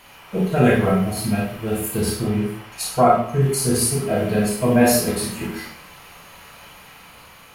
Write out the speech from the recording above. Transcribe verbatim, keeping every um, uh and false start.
A telegram was met with disbelief, despite pre-existing evidence for mass execution.